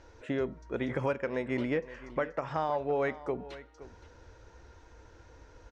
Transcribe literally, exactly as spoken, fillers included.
recover करने के लिए, बट हाँ वो एक